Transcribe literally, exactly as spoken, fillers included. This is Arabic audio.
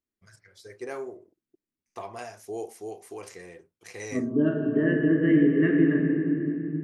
ماسكة نفسها كده وطعمها فوق، فوق، فوق الخيال، طب خيال. ده ده ده زي اللبنة